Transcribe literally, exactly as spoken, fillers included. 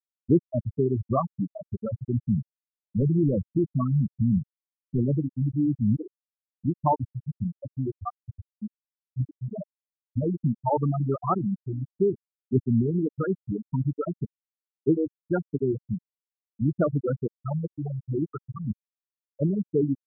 This episode is brought to you by Progressive Insurance. Nobody loves true crime and community. Celebrity interviews and news. We call the position of the podcast. Now you can call them on your audience service too, with the normal price tier from Progressive. It is just the way it is. You tell Progressive how much you want to pay for time, and then say you